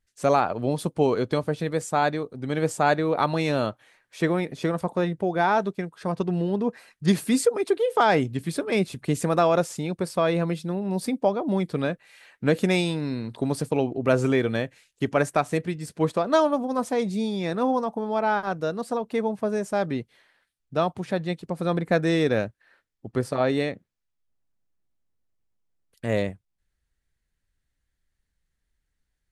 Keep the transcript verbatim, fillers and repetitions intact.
sei lá, vamos supor, eu tenho uma festa de aniversário, do meu aniversário amanhã. Chego, em- chego na faculdade empolgado, querendo chamar todo mundo. Dificilmente alguém vai, dificilmente, porque em cima da hora, sim, o pessoal aí realmente não, não se empolga muito, né? Não é que nem, como você falou, o brasileiro, né? Que parece estar sempre disposto a, não, não vamos na saidinha, não vamos na comemorada, não sei lá o que vamos fazer, sabe? Dá uma puxadinha aqui pra fazer uma brincadeira. O pessoal aí é. É.